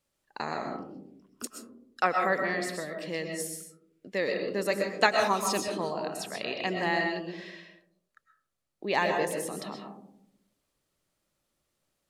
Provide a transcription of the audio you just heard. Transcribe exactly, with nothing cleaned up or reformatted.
um, our partners, for our kids. There, there's like a, that constant pull on us, right? And then we add a business on top.